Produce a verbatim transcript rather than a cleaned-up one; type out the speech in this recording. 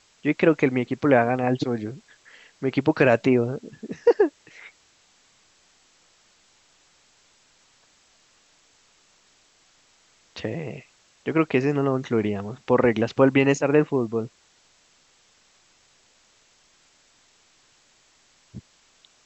Yo creo que mi equipo le va a ganar al suyo. Mi equipo creativo. Che, yo creo que ese no lo incluiríamos. Por reglas, por el bienestar del fútbol.